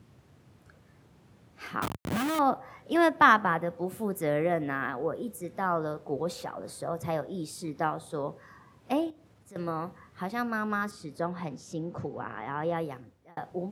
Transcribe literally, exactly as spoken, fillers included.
好，然后因为爸爸的不负责任啊，我一直到了国小的时候才有意识到说，哎，怎么好像妈妈始终很辛苦啊，然后要养呃我